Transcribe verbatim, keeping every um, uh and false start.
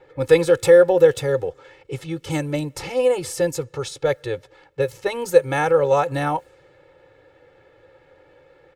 When things are terrible, they're terrible. If you can maintain a sense of perspective that things that matter a lot now